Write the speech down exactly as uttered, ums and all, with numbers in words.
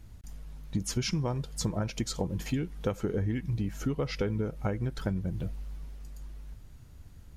Die Zwischenwand zum Einstiegsraum entfiel, dafür erhielten die Führerstände eigene Trennwände.